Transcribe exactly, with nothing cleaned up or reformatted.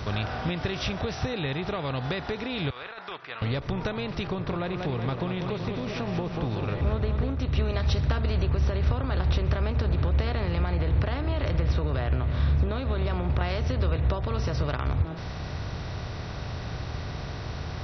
mentre i cinque Stelle ritrovano Beppe Grillo e raddoppiano gli appuntamenti contro la riforma con il Constitution Vote Tour. Uno dei punti più inaccettabili di questa riforma è l'accentramento di potere nelle mani del Premier e del suo governo. Noi vogliamo un paese dove il popolo sia sovrano.